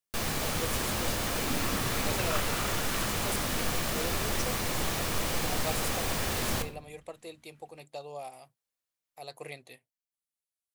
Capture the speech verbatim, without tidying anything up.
Vas a estar, este, la mayor parte del tiempo conectado a a la corriente.